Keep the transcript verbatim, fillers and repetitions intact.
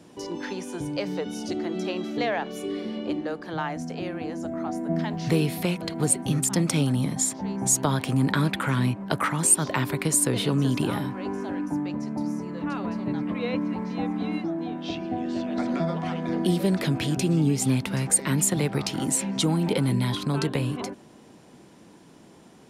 It increases efforts to contain flare-ups in localized areas across the country. The effect was instantaneous, sparking an outcry across South Africa's social media. Even competing news networks and celebrities joined in a national debate.